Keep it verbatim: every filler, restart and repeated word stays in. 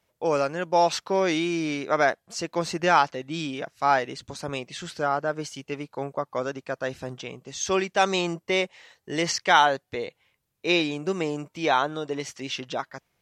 Ora, nel bosco, i... vabbè, se considerate di fare dei spostamenti su strada, vestitevi con qualcosa di catarifrangente. Solitamente le scarpe e gli indumenti hanno delle strisce già